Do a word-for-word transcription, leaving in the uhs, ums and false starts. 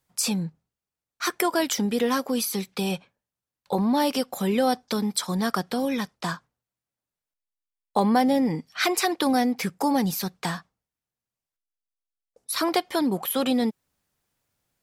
아침 학교 갈 준비를 하고 있을 때 엄마에게 걸려왔던 전화가 떠올랐다. 엄마는 한참 동안 듣고만 있었다. 상대편 목소리는